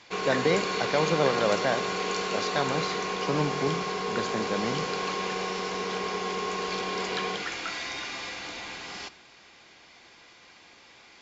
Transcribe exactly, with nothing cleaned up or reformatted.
També, a causa de la gravetat, les cames són un punt d'estancament.